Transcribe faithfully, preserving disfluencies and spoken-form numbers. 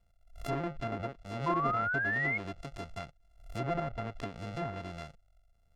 தொழில் தலைவர் ஒவ்வொருவராக வெளியே எடுத்து போட்டார். எதிரா பணத்தை என்று அலறினார்.